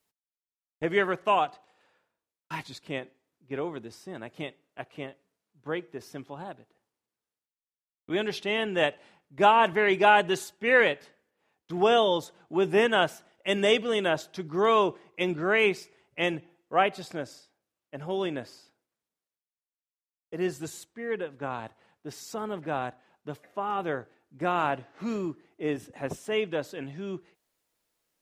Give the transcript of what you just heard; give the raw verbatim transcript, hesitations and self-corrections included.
Have you ever thought, I just can't get over this sin. I can't, I can't break this sinful habit. We understand that God, very God, the Spirit, dwells within us, enabling us to grow in grace and righteousness and holiness. It is the Spirit of God, the Son of God, the Father God, who is has saved us and who